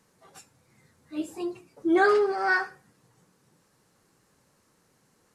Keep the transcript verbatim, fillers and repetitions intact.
I think no more.